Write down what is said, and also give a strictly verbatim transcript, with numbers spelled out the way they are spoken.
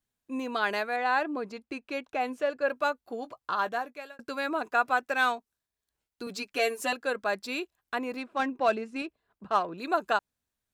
निमाण्या वेळार म्हजी तिकेट कॅन्सल करपाक खूब आदार केलो तुवें म्हाका, पात्रांव. तुजी कॅन्सल करपाची आनी रिफंड पॉलिसी भावली म्हाका.